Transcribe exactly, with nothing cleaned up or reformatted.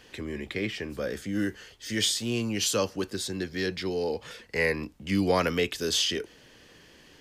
communication. But if you're if you're seeing yourself with this individual and you want to make this shit